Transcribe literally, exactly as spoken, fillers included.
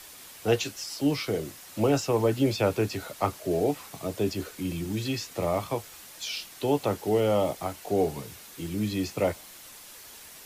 Значит, слушаем. Мы освободимся от этих оков, от этих иллюзий, страхов. Что такое оковы, иллюзии и страхи?